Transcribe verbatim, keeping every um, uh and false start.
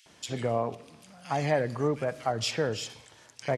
ago, I had a group at our church.